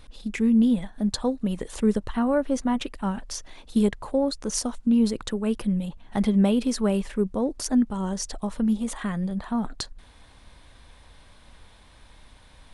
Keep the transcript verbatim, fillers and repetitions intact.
He drew near and told me that through the power of his magic arts he had caused the soft music to waken me, and had made his way through bolts and bars to offer me his hand and heart.